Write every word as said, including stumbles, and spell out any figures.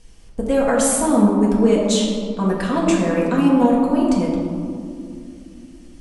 But there are some with which, on the contrary, I am not acquainted.